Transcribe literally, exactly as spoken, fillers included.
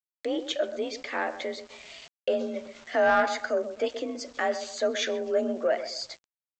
Each of these characters in collage called Dickens as social linguist.